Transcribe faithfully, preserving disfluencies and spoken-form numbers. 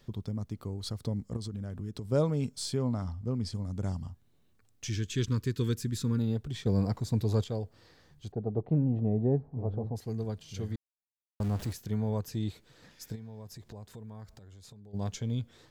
touto tematikou sa v tom rozhodne nájdú. Je to veľmi silná, veľmi silná dráma. Čiže tiež na tieto veci by som ani neprišiel, len ako som to začal, že teda dokým nič nejde, začal som sledovať, čo vy na tých streamovacích, streamovacích platformách, takže som bol nadšený.